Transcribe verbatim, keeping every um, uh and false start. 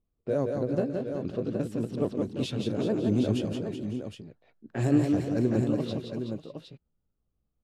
لا، هو الكلام ده الفضل بس ما تروح ما تجيش عند العلم يمين او شمال، يمين او شمال. اهم حاجه قبل ما تقفش قبل ما تقفش